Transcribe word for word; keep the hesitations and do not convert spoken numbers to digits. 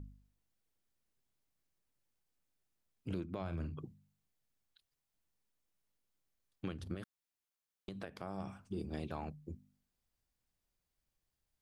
รูทบอยมันเหมือนจะไม่แต่ก็หรือไงลอง